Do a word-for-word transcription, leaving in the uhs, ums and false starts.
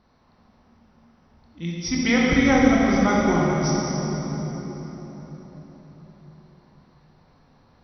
И тебе приятно познакомиться.